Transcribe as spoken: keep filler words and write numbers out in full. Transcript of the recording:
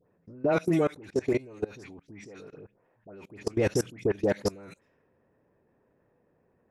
Lástima que el C G I no le hace justicia a, la, a lo que solía hacer Peter Jackson antes.